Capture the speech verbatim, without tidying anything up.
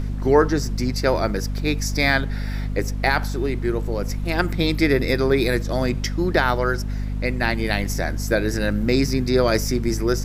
gorgeous detail on this cake stand. It's absolutely beautiful. It's hand painted in Italy, and it's only two dollars and ninety-nine cents. That is an amazing deal. I see these listed